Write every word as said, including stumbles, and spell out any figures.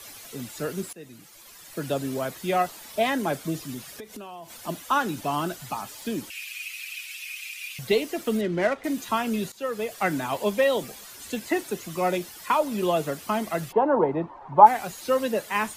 in certain cities. For W Y P R and my pollution with Spicknall, I'm Anirban Basu. Data from the American Time Use Survey are now available. Statistics regarding how we utilize our time are generated via a survey that asks